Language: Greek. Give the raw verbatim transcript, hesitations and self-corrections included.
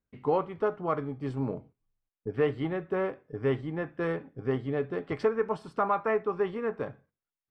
Ειδικότητα του αρνητισμού. Δεν γίνεται, δεν γίνεται, δεν γίνεται. Και ξέρετε πώς σταματάει το δεν γίνεται?